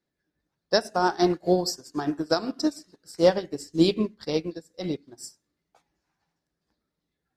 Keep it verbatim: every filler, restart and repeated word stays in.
Das war ein großes, mein gesamtes bisheriges Leben prägendes Erlebnis.